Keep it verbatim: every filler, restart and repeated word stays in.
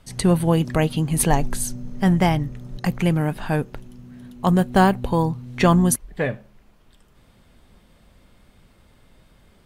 to avoid breaking his legs. And then, a glimmer of hope. On the third pull, John was... Okay.